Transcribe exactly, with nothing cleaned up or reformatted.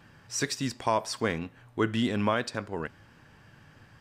sixties pop swing would be in my tempo range.